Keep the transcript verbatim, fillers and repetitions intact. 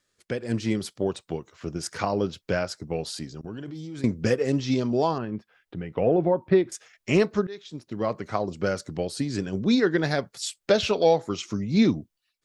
BetMGM Sportsbook for this college basketball season. We're going to be using BetMGM lines to make all of our picks and predictions throughout the college basketball season. And we are going to have special offers for you,